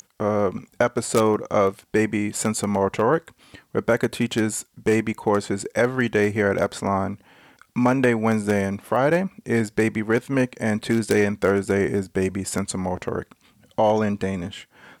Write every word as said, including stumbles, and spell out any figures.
um, episode of Baby Sensomotoric. Rebecca teaches baby courses every day here at Epsilon. Monday, Wednesday, and Friday is Baby Rhythmic, and Tuesday and Thursday is Baby Sensomotoric, all in Danish.